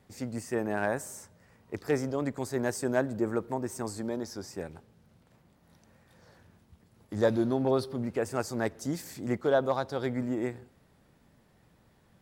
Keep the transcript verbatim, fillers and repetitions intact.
du C N R S et président du Conseil national du développement des sciences humaines et sociales. Il a de nombreuses publications à son actif. Il est collaborateur régulier